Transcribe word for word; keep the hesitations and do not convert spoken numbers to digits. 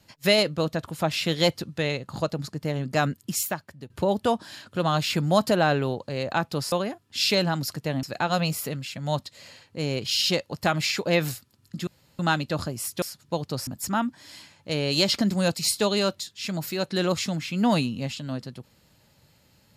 ובאותה תקופה שירת בכוחות המוסקטרים גם איסק דה פורטו, כלומר השמות הללו, אתוס סוריה, של המוסקטרים וארמיס, הם שמות שאותם שואב ג'ומה מתוך ההיסטוריה, פורטוס עצמם. יש כאן דמויות היסטוריות שמופיעות ללא שום שינוי, יש לנו את הדוק